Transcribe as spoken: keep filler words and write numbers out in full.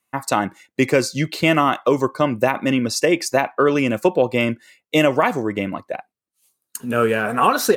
halftime, because you cannot overcome that many mistakes that early in a football game, in a rivalry game like that. No, yeah. And honestly,